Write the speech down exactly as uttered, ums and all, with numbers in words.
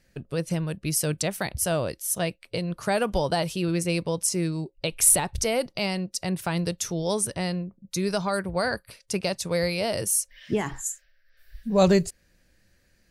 with him would be so different. So it's like incredible that he was able to accept it and and find the tools and do the hard work to get to where he is. Yes. Well, it's